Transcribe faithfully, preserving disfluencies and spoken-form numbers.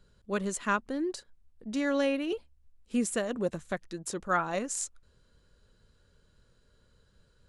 "What has happened, dear lady?" he said with affected surprise.